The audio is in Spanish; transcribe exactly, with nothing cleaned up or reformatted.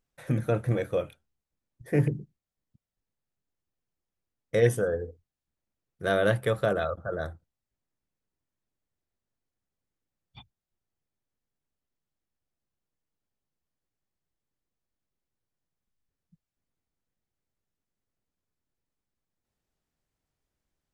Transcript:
Mejor que mejor. Eso es. La verdad es que ojalá, ojalá.